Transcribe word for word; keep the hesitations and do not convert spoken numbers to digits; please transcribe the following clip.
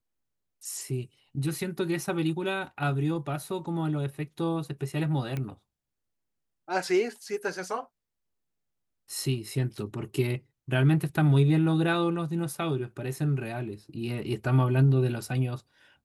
Sí, yo siento que esa película abrió paso como a los efectos especiales modernos. Ah, sí, sí, ¿es eso? Sí, siento, porque realmente están muy bien logrados los dinosaurios, parecen reales. Y, eh, y estamos hablando de los años